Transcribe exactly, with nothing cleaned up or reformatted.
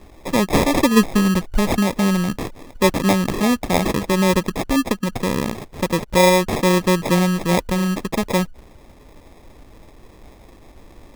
to excessively fond of personal ornaments, which among the high classes were made of expensive materials, such as gold, silver, gems, rat bones, et cetera.